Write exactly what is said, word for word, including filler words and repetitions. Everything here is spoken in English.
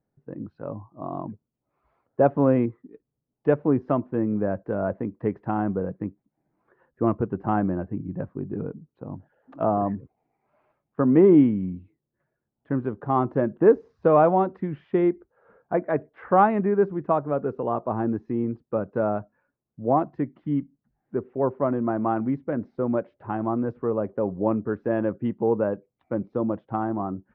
things. So um, definitely, definitely something that uh, I think takes time, but I think if you want to put the time in, I think you definitely do it. So um, for me, in terms of content, this, so I want to shape, I, I try and do this. We talk about this a lot behind the scenes, but uh, want to keep the forefront in my mind. We spend so much time on this. We're like the one percent of people that spend so much time on